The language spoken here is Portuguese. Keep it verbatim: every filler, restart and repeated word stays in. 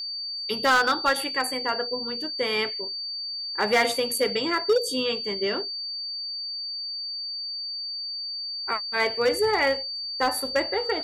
Então ela não pode ficar sentada por muito tempo. A viagem tem que ser bem rapidinha, entendeu? Aí, pois é, tá super perfeito.